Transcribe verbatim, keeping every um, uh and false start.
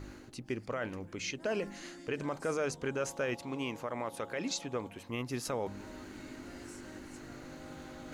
Теперь правильно вы посчитали, при этом отказались предоставить мне информацию о количестве домов, то есть меня интересовало.